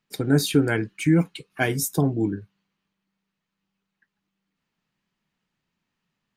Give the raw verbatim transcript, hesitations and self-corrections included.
national turc à Istanbul.